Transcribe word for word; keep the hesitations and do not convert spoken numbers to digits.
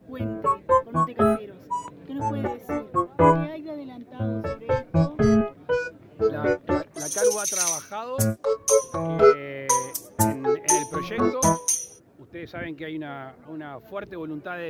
Puente, con Montecaseros. ¿Qué nos puede decir? ¿Qué hay de adelantado sobre esto? La, la, la CARU ha trabajado eh, en, en el proyecto. Ustedes saben que hay una, una fuerte voluntad de